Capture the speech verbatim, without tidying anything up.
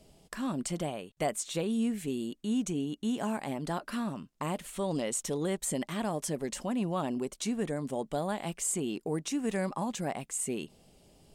com today. That's J U V E D E R M dot com. Add fullness to lips in adults over twenty-one with Juvederm Volbella X C or Juvederm Ultra X C.